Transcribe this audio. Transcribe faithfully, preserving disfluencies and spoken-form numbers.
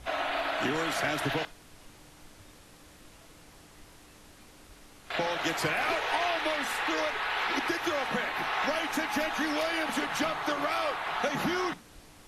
Ewers has the ball. Ball gets it out. Almost threw it. He did throw a pick. Right to Gentry Williams, who jumped the route. A huge